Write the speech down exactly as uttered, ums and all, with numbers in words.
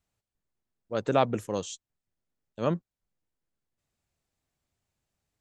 وهتلعب بالفراشه. تمام.